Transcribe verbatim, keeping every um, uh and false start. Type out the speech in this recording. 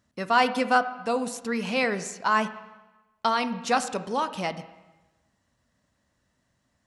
If I give up those three hairs, I... I'm just a blockhead.